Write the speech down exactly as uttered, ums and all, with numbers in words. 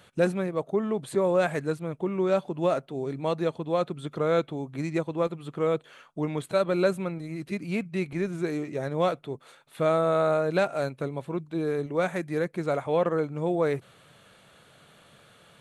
لازم يبقى كله بسوى واحد، لازم كله ياخد وقته، الماضي ياخد وقته بذكرياته، والجديد ياخد وقته بذكرياته، والمستقبل لازم يت- يدي الجديد زي- يعني وقته. فلا انت المفروض الواحد يركز على حوار ان هو